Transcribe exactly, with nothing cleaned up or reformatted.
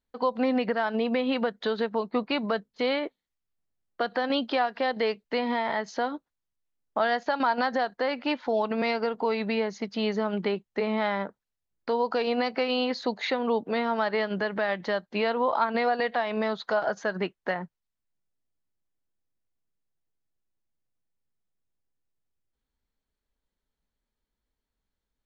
को अपनी निगरानी में ही बच्चों से फोन, क्योंकि बच्चे पता नहीं क्या क्या देखते हैं ऐसा। और ऐसा माना जाता है कि फोन में अगर कोई भी ऐसी चीज हम देखते हैं तो वो कहीं ना कहीं सूक्ष्म रूप में हमारे अंदर बैठ जाती है और वो आने वाले टाइम में उसका असर दिखता है।